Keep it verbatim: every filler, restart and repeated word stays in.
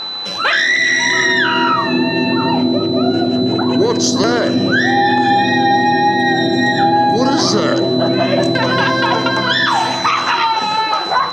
What's that? What is that?